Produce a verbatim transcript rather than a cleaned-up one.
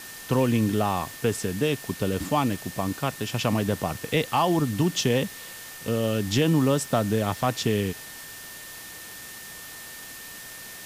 trolling la P S D, cu telefoane, cu pancarte și așa mai departe. E, AUR duce uh, genul ăsta de a face